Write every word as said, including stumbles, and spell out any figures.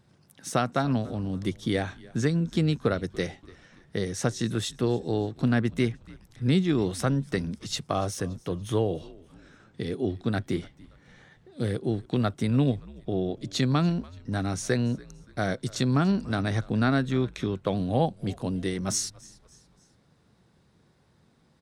サーターの出来や前期に比べて、えー、サチ年と比べて にじゅうさんてんいちパーセント 増、えー、多くなって、えー、多くなってのいちまんななひゃくななじゅうきゅうトンを見込んでいます。